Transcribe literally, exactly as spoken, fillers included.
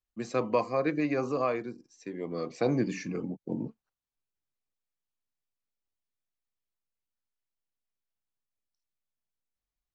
Mesela baharı ve yazı ayrı seviyorum abi. Sen ne düşünüyorsun bu konuda?